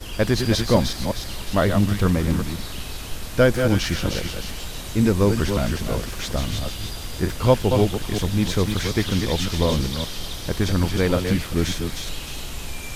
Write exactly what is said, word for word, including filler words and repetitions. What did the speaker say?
Het is riskant, maar ik moet het ermee doen. Tijd voor een sigaret. In de rokersruimte wel te verstaan. Dit krappe hok is nog niet zo verstikkend als gewoonlijk. Het is er nog relatief rustig.